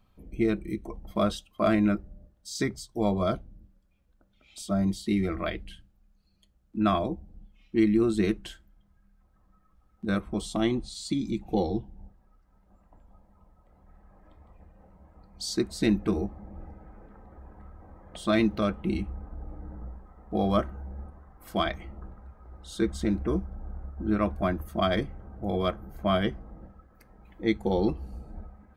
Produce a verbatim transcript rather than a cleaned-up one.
here equal, first final six over sine C will write. Now we'll use it. Therefore sine C equal six into sine thirty over five. six into zero point five over five equal